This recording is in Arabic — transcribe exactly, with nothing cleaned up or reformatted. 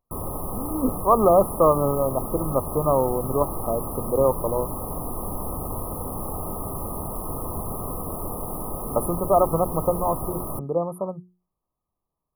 والله يا اسطى نحترم نفسنا ونروح اسكندريه وخلاص. بس انت تعرف هناك مكان نقعد فيه في اسكندريه مثلا؟